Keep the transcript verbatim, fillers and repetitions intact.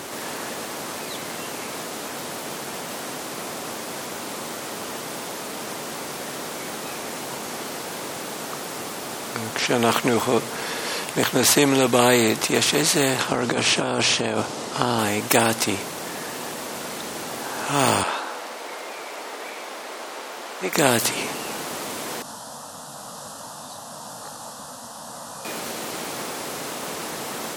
כשאנחנו נכנסים לבית, יש איזו הרגשה ש... אה, הגעתי. אה, הגעתי.